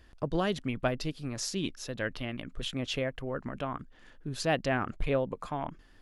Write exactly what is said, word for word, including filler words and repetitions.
"Oblige me by taking a seat," said D'Artagnan, pushing a chair toward Mordaunt, who sat down, pale but calm.